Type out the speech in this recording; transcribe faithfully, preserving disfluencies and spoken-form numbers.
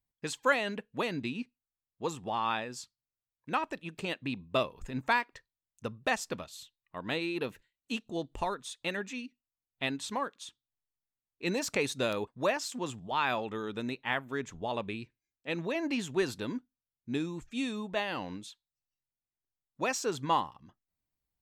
His friend, Wendy, was wise. Not that you can't be both. In fact, the best of us are made of equal parts energy and smarts. In this case, though, Wes was wilder than the average wallaby, and Wendy's wisdom knew few bounds. Wes's mom,